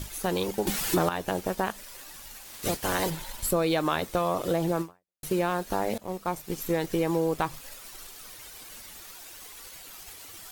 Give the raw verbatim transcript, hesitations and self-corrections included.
niin kun mä laitan tätä jotain soijamaitoa lehmänmaitoa sijaan tai on kasvissyöntiä ja muuta.